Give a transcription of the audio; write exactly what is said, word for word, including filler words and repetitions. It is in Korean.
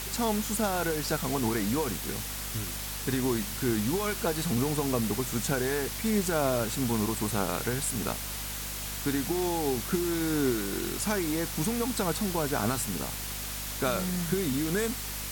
처음 수사를 시작한 건 올해 이월이고요. 음. 그리고 그 유월까지 정종성 감독을 두 차례 피의자 신분으로 조사를 했습니다. 그리고 그 사이에 구속영장을 청구하지 않았습니다. 그러니까 음. 그 이유는